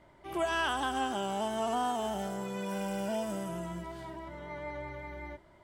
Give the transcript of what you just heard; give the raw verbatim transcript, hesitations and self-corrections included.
ground.